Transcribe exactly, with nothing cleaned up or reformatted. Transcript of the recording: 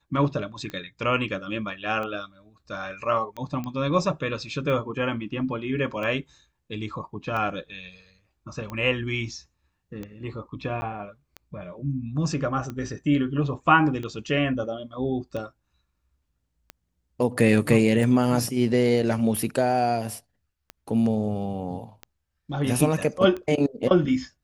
Me gusta la música electrónica, también bailarla, me gusta el rock, me gustan un montón de cosas, pero si yo tengo que escuchar en mi tiempo libre, por ahí elijo escuchar, eh, no sé, un Elvis, eh, elijo escuchar, bueno, un- música más de ese estilo, incluso funk de los ochenta también me gusta. Ok, ok, No, eres más no sé, así de las músicas como... más Esas son las que viejitas, ponen... Ol- oldies.